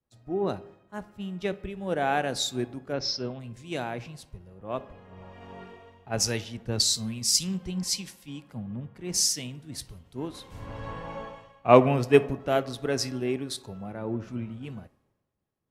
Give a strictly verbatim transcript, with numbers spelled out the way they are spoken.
Lisboa, a fim de aprimorar a sua educação em viagens pela Europa. As agitações se intensificam num crescendo espantoso. Alguns deputados brasileiros, como Araújo Lima,